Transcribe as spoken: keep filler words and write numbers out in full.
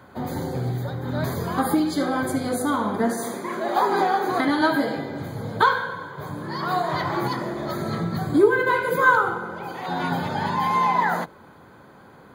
A feature onto your song. That's and I love it. Ah! You want a microphone?